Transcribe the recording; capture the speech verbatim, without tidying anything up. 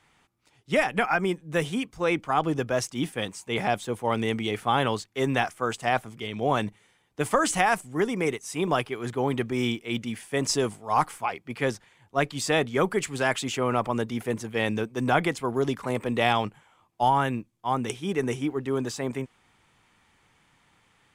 Yeah, no, I mean, the Heat played probably the best defense they have so far in the N B A Finals in that first half of Game one. The first half really made it seem like it was going to be a defensive rock fight because, like you said, Jokic was actually showing up on the defensive end. The, the Nuggets were really clamping down on, on the Heat, and the Heat were doing the same thing.